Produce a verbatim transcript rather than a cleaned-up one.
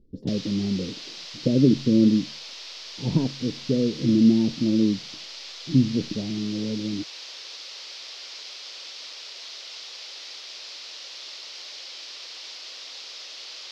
type of numbers. So I think Sandy, I have to say, in the National League, he's the Cy Young Award winner.